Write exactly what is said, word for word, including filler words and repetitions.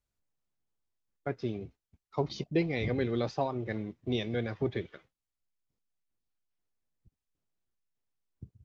ก็จริงเขาคิดได้ไงก็ไม่รู้แล้วซ่อนกันเนียนด้วยนะพูดถึงอะ